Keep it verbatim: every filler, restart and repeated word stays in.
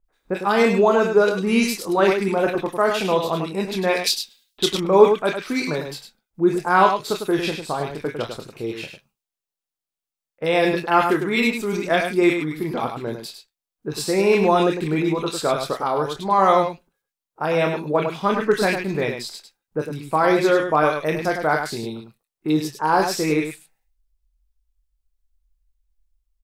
that I am one of the least likely medical professionals on the internet to promote a treatment without sufficient scientific justification. And after reading through the F D A briefing document, the same one the committee will discuss for hours tomorrow, I am one hundred percent convinced that the Pfizer-BioNTech vaccine is as safe